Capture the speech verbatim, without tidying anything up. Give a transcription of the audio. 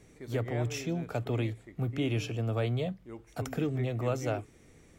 я получил, который мы пережили на войне, открыл мне глаза.